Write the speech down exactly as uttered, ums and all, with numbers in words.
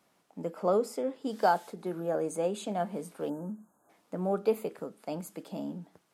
The closer he got to the realization of his dream, the more difficult things became.